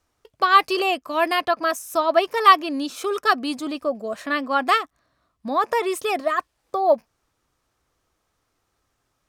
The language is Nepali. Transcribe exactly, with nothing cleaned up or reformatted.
पार्टीले कर्नाटकमा सबैका लागि निःशुल्क बिजुलीको घोषणा गर्दा म त रिसले रातो